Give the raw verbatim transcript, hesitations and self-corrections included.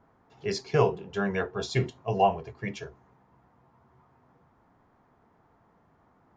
is killed during their pursuit along with the creature.